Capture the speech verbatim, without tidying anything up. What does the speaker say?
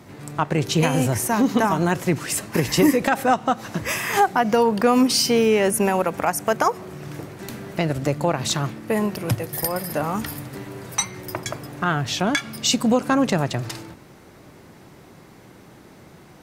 apreciază. Exact, da. Sau n-ar trebui să aprecieze cafeaua. Adăugăm și zmeură proaspătă. Pentru decor, așa. Pentru decor, da. Așa. Și cu borcanul ce facem?